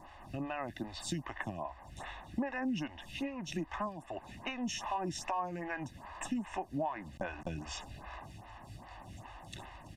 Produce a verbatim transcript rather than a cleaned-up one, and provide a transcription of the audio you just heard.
American supercar. Mid-engined, hugely powerful, inch-high styling and two-foot wide.